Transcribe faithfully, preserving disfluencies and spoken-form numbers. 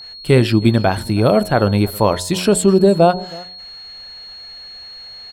که ژوبین بختیار ترانه فارسیش را سروده و